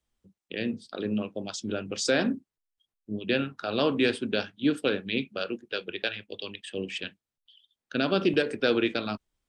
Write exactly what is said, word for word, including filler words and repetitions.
ya, salin nol koma sembilan persen. Kemudian kalau dia sudah euvolemic, baru kita berikan hypotonic solution. Kenapa tidak kita berikan langsung